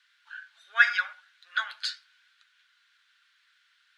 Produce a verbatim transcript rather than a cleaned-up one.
Royan, Nantes.